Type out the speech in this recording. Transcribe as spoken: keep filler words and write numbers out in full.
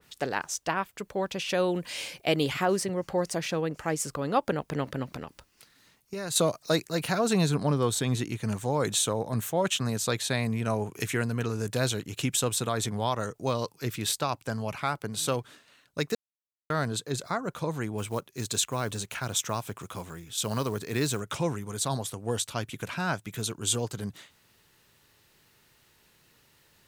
the last Daft report has shown. Any housing reports are showing prices going up and up and up and up and up. Yeah, so like like housing isn't one of those things that you can avoid. So unfortunately, it's like saying, you know, if you're in the middle of the desert, you keep subsidising water. Well, if you stop, then what happens? So like this concern is, is our recovery was what is described as a catastrophic recovery. So in other words, it is a recovery, but it's almost the worst type you could have because it resulted in